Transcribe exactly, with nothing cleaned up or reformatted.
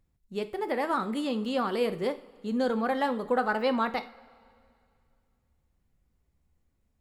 எத்தனை தடவை அங்கேயும் இங்கேயும் அலையிறது? இன்னொரு முறைல உங்க கூட வரவே மாட்டேன்.